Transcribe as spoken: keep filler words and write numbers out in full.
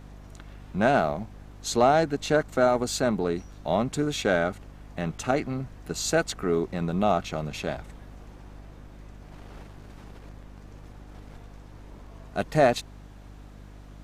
Now, slide the check valve assembly onto the shaft and tighten the set screw in the notch on the shaft. Attach